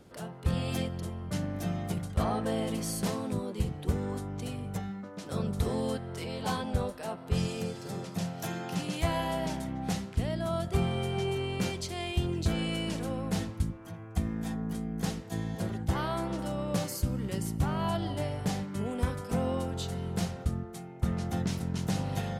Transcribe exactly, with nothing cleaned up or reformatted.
Capito, i poveri sono di tutti, non tutti l'hanno capito. Chi è che lo dice in giro, portando sulle spalle una croce?